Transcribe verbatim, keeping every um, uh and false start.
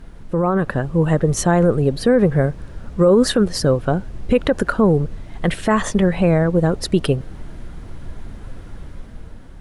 Veronica, who had been silently observing her, rose from the sofa, picked up the comb, and fastened her hair without speaking.